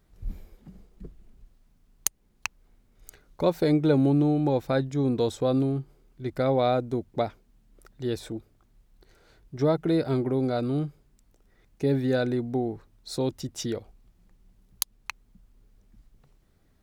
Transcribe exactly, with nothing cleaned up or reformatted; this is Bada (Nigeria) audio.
Kofe nglemunu mo faju ndoswanu likawa dukpa liesu. Juakle angronganu kevia libu so titio.